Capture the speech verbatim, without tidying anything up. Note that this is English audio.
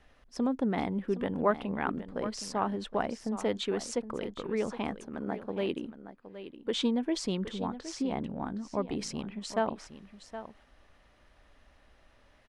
Some of the men who'd been working around the place saw his wife and said she was sickly but real handsome and like a lady, but she never seemed to want to see anyone or be seen herself.